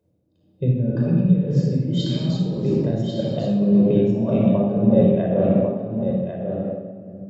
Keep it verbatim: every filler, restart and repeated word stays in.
In the coming years, English transport intensity will be more important than ever.